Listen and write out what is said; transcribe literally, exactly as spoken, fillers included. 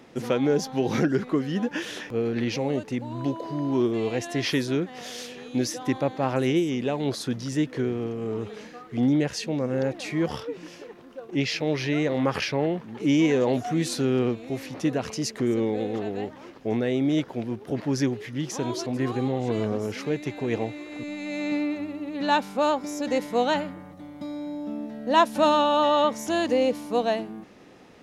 Fameuse pour le Covid. Euh, les gens étaient beaucoup euh, restés chez eux, ne s'étaient pas parlé. Et là, on se disait qu'une immersion dans la nature, échanger en marchant et euh, en plus euh, profiter d'artistes qu'on on a aimés, qu'on veut proposer au public, ça nous semblait vraiment euh, chouette et cohérent. La force des forêts, la force des forêts.